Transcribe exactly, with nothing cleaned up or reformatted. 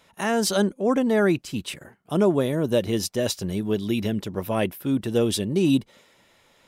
As an ordinary teacher, unaware that his destiny would lead him to provide food to those in need,